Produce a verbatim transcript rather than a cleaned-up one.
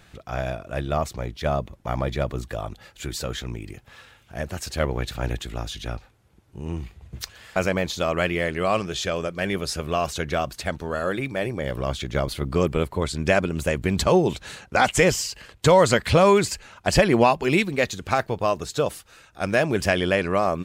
I, I lost my job, and my job was gone through social media. Uh, that's a terrible way to find out you've lost your job. Mm. As I mentioned already earlier on in the show, that many of us have lost our jobs temporarily. Many may have lost your jobs for good, but of course in Debenhams they've been told that's it, doors are closed. I tell you what, we'll even get you to pack up all the stuff, and then we'll tell you later on